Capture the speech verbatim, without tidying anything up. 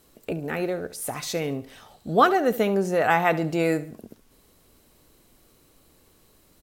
Igniter session. One of the things that I had to do